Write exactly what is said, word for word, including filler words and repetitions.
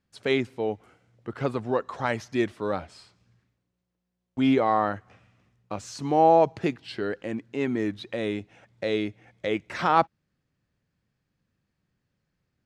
It's faithful because of what Christ did for us. We are a small picture, an image, a, a, a copy